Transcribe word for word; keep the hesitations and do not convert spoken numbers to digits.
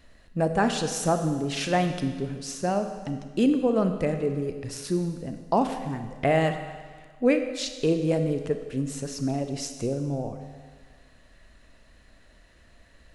Natasha suddenly shrank into herself and involuntarily assumed an offhand air, which alienated Princess Mary still more.